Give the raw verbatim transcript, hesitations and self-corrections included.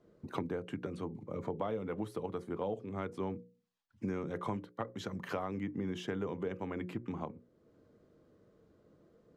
kommt der Typ dann so äh, vorbei und der wusste auch, dass wir rauchen halt so. Ne, er kommt, packt mich am Kragen, gibt mir eine Schelle und will einfach meine Kippen haben.